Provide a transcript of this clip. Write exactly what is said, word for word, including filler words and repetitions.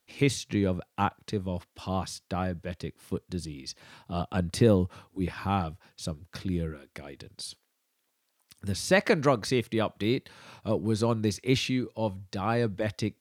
history of active or past diabetic foot disease uh, until we have some clearer guidance. The second drug safety update uh, was on this issue of diabetic